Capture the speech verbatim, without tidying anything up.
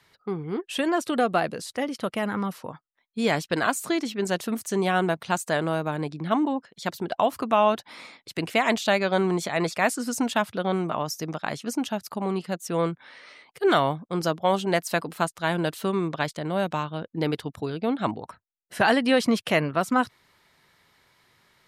Mhm. Schön, dass du dabei bist. Stell dich doch gerne einmal vor. Ja, ich bin Astrid. Ich bin seit fünfzehn Jahren beim Cluster Erneuerbare Energien Hamburg. Ich habe es mit aufgebaut. Ich bin Quereinsteigerin, bin ich eigentlich Geisteswissenschaftlerin aus dem Bereich Wissenschaftskommunikation. Genau, unser Branchennetzwerk umfasst dreihundert Firmen im Bereich der Erneuerbare in der Metropolregion Hamburg. Für alle, die euch nicht kennen, was macht